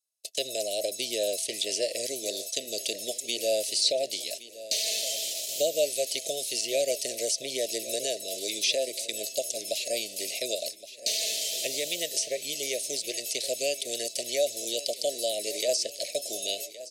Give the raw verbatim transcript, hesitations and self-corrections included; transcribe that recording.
القمة العربية في الجزائر والقمة المقبلة في السعودية. بابا الفاتيكان في زيارة رسمية للمنامة ويشارك في ملتقى البحرين للحوار. اليمين الإسرائيلي يفوز بالانتخابات ونتنياهو يتطلع لرئاسة الحكومة.